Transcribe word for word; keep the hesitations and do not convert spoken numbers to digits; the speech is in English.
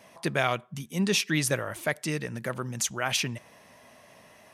about the industries that are affected and the government's rationale